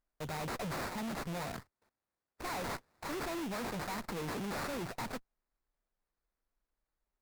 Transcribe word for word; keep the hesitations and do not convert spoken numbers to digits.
bag and tons more. Plus, Queensland works with factories in safe, ethical